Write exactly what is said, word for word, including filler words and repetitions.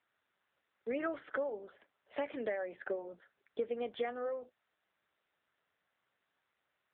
Read all schools, secondary schools, giving a general